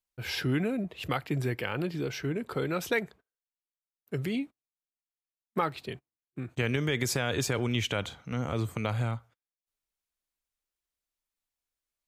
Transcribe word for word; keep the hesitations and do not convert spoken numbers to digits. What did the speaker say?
schöne, ich mag den sehr gerne, dieser schöne Kölner Slang. Irgendwie mag ich den. Hm. Ja, Nürnberg ist ja, ist ja Unistadt, ne? Also von daher.